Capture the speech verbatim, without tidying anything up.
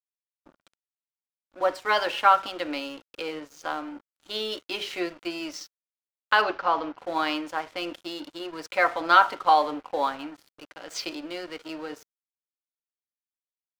what's rather shocking to me is um, he issued these, I would call them coins. I think he, he was careful not to call them coins because he knew that he was